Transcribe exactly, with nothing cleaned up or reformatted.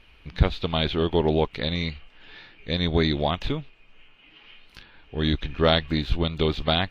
and customize Ergo to look any any way you want to, or you can drag these windows back